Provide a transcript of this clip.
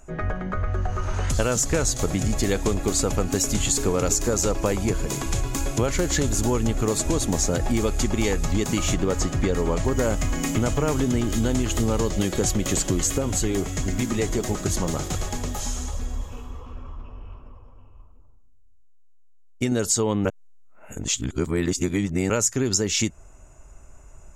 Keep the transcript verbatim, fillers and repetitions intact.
Рассказ победителя конкурса фантастического рассказа «Поехали!», вошедший в сборник Роскосмоса и в октябре две тысячи двадцать первого года направленный на Международную космическую станцию в библиотеку космонавтов. Инерционно раскрыв защиту